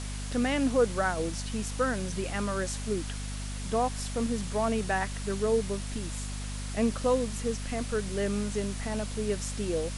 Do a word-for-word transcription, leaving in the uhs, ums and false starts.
To manhood roused, he spurns the amorous flute, doffs from his brawny back the robe of peace, and clothes his pampered limbs in panoply of steel,